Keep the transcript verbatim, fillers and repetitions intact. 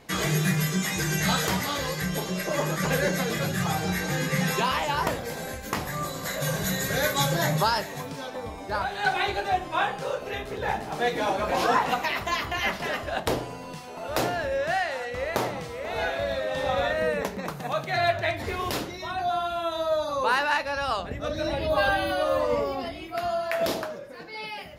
यार यार बस जा भाई को दे वन टू थ्री पिले अबे क्या होगा okay thank you bye bye करो।